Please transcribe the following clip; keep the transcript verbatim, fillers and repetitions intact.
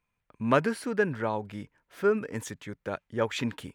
Madhusudan ꯔꯥꯎꯒꯤ film ꯏꯟꯁꯇꯤꯇ꯭ꯌꯨꯠꯇ ꯌꯥꯎꯁꯤꯟꯈꯤ꯫